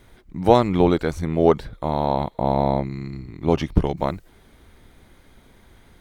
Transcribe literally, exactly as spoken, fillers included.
Van low latency mód a, a Logic Pro-ban,